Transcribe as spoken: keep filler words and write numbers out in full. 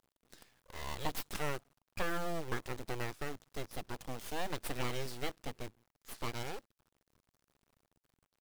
Là, tu te rends compte, quand t'es un enfant, peut-être que c'est pas trop ça, mais tu réalises vite que t'es différent.